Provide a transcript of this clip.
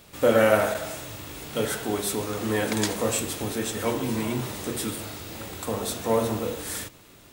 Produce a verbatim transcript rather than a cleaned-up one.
But uh, those boys sort of, me and the Christchurch boys actually helped me in the end, which was kind of surprising. But